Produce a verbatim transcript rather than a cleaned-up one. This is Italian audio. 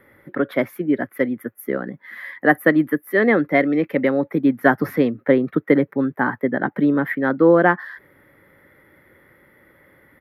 processi di razzializzazione. Razzializzazione è un termine che abbiamo utilizzato sempre in tutte le puntate, dalla prima fino ad ora,